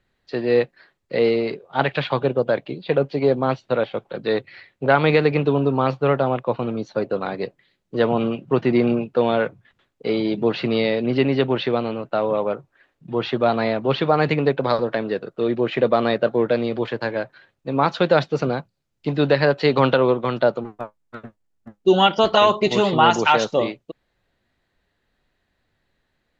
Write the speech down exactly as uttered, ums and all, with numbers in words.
হচ্ছে যে এই আরেকটা শখের কথা আর কি, সেটা হচ্ছে গিয়ে মাছ ধরার শখটা। যে গ্রামে গেলে কিন্তু বন্ধু মাছ ধরাটা আমার কখনো মিস হইতো না আগে। যেমন প্রতিদিন তোমার এই বড়শি নিয়ে নিজে নিজে বড়শি বানানো, তাও আবার বড়শি বানায় বড়শি বানাইতে কিন্তু একটা ভালো টাইম যেত। তো ওই বড়শিটা বানায় তারপর ওটা নিয়ে বসে থাকা, মাছ হয়তো আসতেছে না কিন্তু দেখা যাচ্ছে এই ঘন্টার উপর ঘন্টা তোমার তোমার তো তাও কিছু বড়শি নিয়ে মাছ বসে আসতো। আছি।